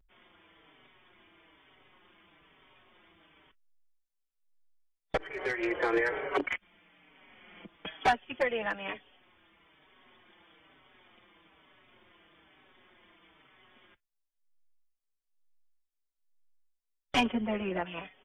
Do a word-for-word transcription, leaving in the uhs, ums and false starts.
T thirty-eight on the air. Uh, T thirty-eight on the air. And ten thirty-eight on the air.